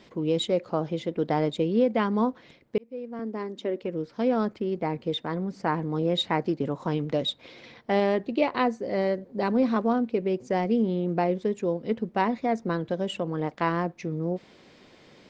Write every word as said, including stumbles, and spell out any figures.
پویش کاهش دو درجه‌ای دما بپیوندن، چرا که روزهای آتی در کشورمون سرمایه شدیدی رو خواهیم داشت. دیگه از دمای هوا هم که بگذریم، برای روز جمعه تو برخی از مناطق شمال غرب، جنوب